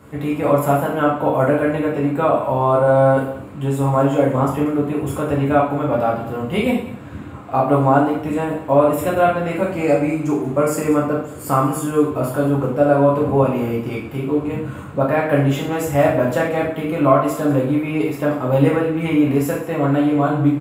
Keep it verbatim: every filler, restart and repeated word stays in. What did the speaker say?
ठीक है। और साथ साथ में आपको ऑर्डर करने का तरीका और जो हमारी जो एडवांस पेमेंट होती है उसका तरीका आपको मैं बता देता हूँ, ठीक है। आप लोग माल देखते जाएँ। और इसके अंदर आपने देखा कि अभी जो ऊपर से मतलब सामने से जो उसका जो गद्दा लगा हुआ था वो वाली आई थी, ठीक हो गया। बकाया कंडीशन में है, बच्चा कैप, ठीक है। लॉट इस टाइम लगी हुई है, इस टाइम अवेलेबल भी है, ये ले सकते हैं, वरना ये माल बिक